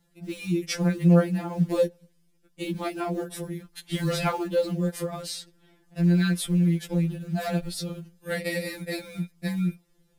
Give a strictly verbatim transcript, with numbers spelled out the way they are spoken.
Maybe you're trending right now, but it might not work for you. Here's how it doesn't work for us. And then that's when we explained it in that episode, right? And, and, and